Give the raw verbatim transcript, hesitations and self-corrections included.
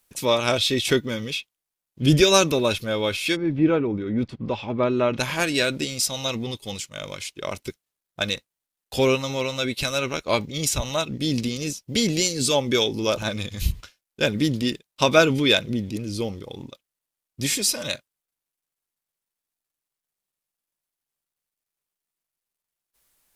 var, her şey çökmemiş. Videolar dolaşmaya başlıyor ve viral oluyor. YouTube'da, haberlerde, her yerde insanlar bunu konuşmaya başlıyor artık. Hani korona morona bir kenara bırak abi, insanlar bildiğiniz bildiğin zombi oldular hani. Yani bildiği haber bu, yani bildiğiniz zombi oldular. Düşünsene.